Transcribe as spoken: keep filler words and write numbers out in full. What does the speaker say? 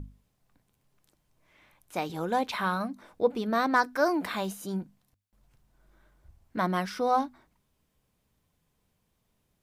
在游乐场，我比妈妈更开心。妈妈说：“